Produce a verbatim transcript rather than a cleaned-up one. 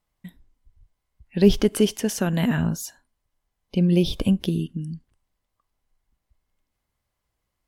richtet sich zur Sonne aus, dem Licht entgegen.